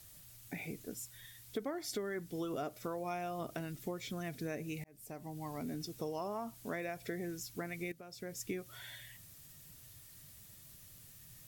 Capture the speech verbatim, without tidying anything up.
I hate this. Jabbar's story blew up for a while, and unfortunately after that he had several more run-ins with the law right after his renegade bus rescue.